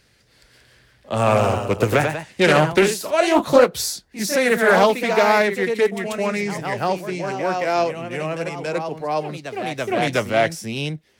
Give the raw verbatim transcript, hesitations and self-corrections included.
Uh, but the, va- you know, there's audio clips. He's saying if you're a healthy guy, if you're a kid in your twenties and you're healthy and you work out and you don't have any medical problems, you don't need the vaccine.